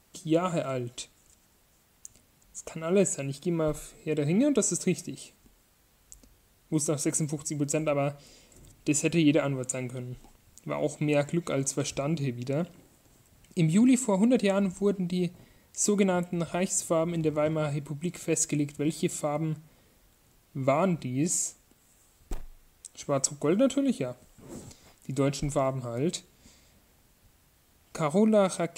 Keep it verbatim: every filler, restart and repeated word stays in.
Jahre alt. Das kann alles sein. Ich gehe mal auf Herr der Ringe und das ist richtig. Wusste auch sechsundfünfzig Prozent, aber das hätte jede Antwort sein können. War auch mehr Glück als Verstand hier wieder. Im Juli vor hundert Jahren wurden die sogenannten Reichsfarben in der Weimarer Republik festgelegt. Welche Farben waren dies? Schwarz-Rot-Gold natürlich, ja. Die deutschen Farben halt. Carola Raquel